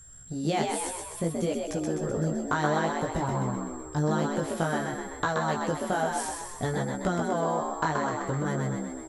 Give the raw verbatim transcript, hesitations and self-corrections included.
Yes, the dick deliberately. I like the power. I like the fun. I like the fuss. And above all, I like the money.